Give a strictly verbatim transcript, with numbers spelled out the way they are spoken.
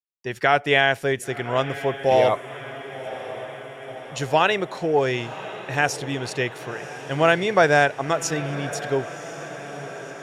They've got the athletes. They can run the football. Yep. Gevani McCoy has to be mistake-free. And what I mean by that, I'm not saying he needs to go